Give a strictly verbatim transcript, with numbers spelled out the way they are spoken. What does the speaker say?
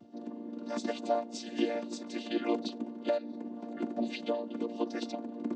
Certains, s'il y a, c'était Hielot, l'âme, le confident de nos protestants.